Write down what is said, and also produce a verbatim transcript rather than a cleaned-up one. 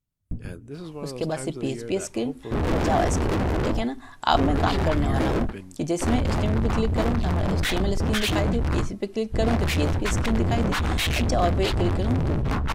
उसके बाद से पीएचपी स्क्रीन, जावास्क्रिप्ट, ठीक है ना। अब मैं काम करने वाला हूँ कि जैसे मैं एचटीएमएल पे क्लिक करूँ तो हमारा एचटीएमएल स्क्रीन दिखाई दे, पीएचपी पे क्लिक करूँ तो पीएचपी स्क्रीन दिखाई दे, जावा पे क्लिक करूँ तो